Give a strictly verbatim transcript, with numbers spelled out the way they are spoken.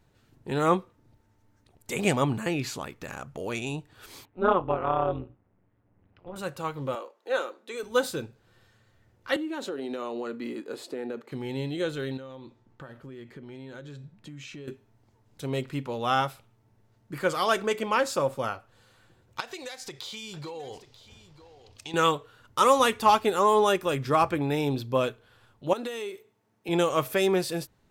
You know? Damn, I'm nice like that, boy. No, but, um, what was I talking about? Yeah, dude, listen. I, you guys already know I want to be a stand-up comedian. You guys already know I'm practically a comedian. I just do shit to make people laugh because I like making myself laugh. I think that's the key goal. That's the key goal. You know, I don't like talking. I don't like like dropping names, but one day, you know, a famous. Inst-